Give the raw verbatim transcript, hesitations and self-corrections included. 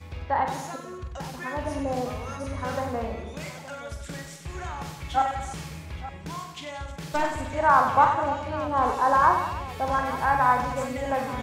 Tak, Hamada Hilal, Hamada Hilal. بس كتير على البحر وفيها القلعة، طبعا القلعة دي جميلة جدا.